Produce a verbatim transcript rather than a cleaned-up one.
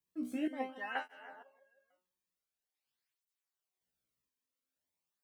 See my cat?